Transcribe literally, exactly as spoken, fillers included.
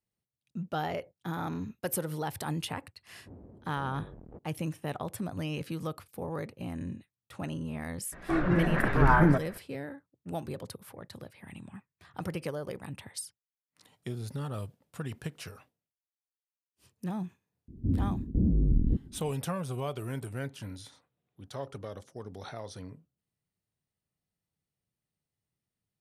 but um, but sort of left unchecked. Uh, I think that ultimately, if you look forward in twenty years, many of the people who live here won't be able to afford to live here anymore, um, particularly renters. It is not a pretty picture. No, no. So in terms of other interventions, we talked about affordable housing.